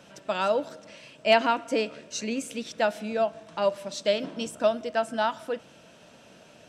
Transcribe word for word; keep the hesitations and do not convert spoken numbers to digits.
braucht. Er hatte schließlich dafür auch Verständnis, konnte das nachvollziehen.